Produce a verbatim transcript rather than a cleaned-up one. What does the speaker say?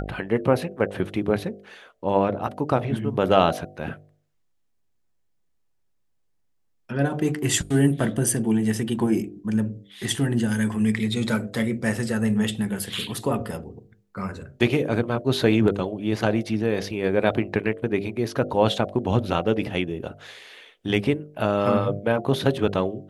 Hundred percent but fifty percent, और आपको काफी उसमें हम्म। मजा आ सकता है। अगर आप एक स्टूडेंट पर्पज से बोलें, जैसे कि कोई मतलब स्टूडेंट जा रहा है घूमने के लिए जो ता- ताकि पैसे ज़्यादा इन्वेस्ट ना कर सके, उसको आप क्या बोलोगे, कहाँ जाए? देखिए, अगर मैं आपको सही बताऊं, ये सारी चीज़ें ऐसी हैं, अगर आप इंटरनेट पे देखेंगे इसका कॉस्ट आपको बहुत ज़्यादा दिखाई देगा। लेकिन अ, हाँ। मैं आपको सच बताऊं,